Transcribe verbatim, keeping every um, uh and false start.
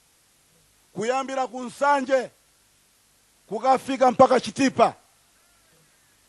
kuyambira kunsanje kukafika mpaka Chitipa